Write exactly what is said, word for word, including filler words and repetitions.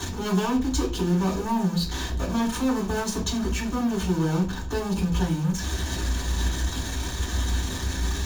We are very particular about the rules, but my father bears the temperature wonderfully well, though he complains.